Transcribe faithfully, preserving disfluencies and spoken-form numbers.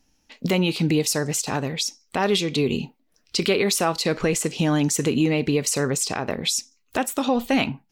then you can be of service to others. That is your duty, to get yourself to a place of healing so that you may be of service to others. That's the whole thing.